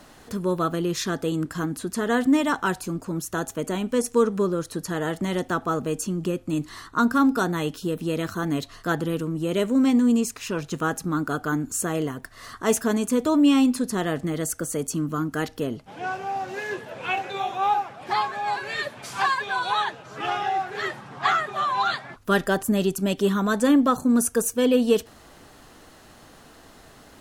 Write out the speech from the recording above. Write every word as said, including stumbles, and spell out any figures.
Թվով ավելի շատ էին, քան ցուցարարները, արդյունքում ստացվեց այնպես, որ բոլոր ցուցարարները տապալվեցին գետնին, անգամ կանայք եւ երեխաներ, կադրերում երևում է նույնիսկ շրջված մանկական սայլակ։ Այսքանից հետո միայն ցուցարարները սկսեցին վանկարկել։ Վարկածներից մեկի համաձայն բախումը սկսվել է, երբ